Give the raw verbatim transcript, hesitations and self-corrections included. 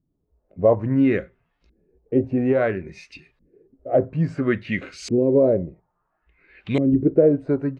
вовне эти реальности, описывать их словами. Но они пытаются это